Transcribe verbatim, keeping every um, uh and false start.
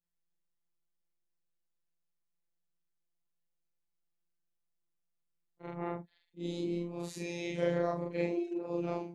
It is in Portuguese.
E você joga bem ou não?